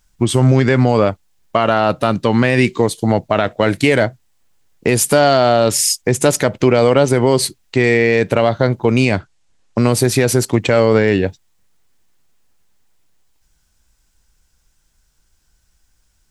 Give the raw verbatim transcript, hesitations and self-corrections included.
puso muy de moda para tanto médicos como para cualquiera. Estas, estas capturadoras de voz que trabajan con I A. No sé si has escuchado de ellas.